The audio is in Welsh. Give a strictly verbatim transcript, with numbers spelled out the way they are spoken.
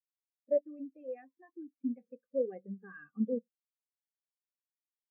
Rydw i'n deall nad wyt ti'n gallu clywed yn dda, ond wyt